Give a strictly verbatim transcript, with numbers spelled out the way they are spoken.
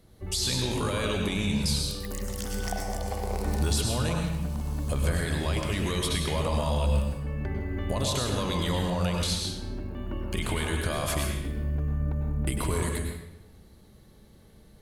Single varietal beans. This morning, a very lightly roasted Guatemalan. Want to start loving your mornings? Equator Coffee. Equator